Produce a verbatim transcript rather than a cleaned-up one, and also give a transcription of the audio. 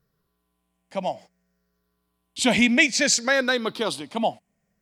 Come on. So he meets this man named Melchizedek. Come on.